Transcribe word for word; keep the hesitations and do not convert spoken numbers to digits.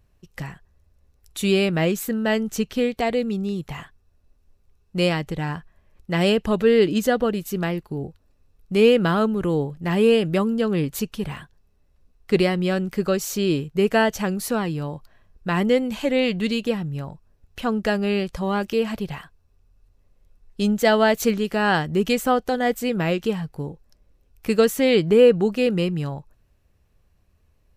이까 주의 말씀만 지킬 따름이니이다. 내 아들아, 나의 법을 잊어버리지 말고 내 마음으로 나의 명령을 지키라. 그리하면 그것이 내가 장수하여 많은 해를 누리게 하며 평강을 더하게 하리라. 인자와 진리가 내게서 떠나지 말게 하고 그것을 내 목에 매며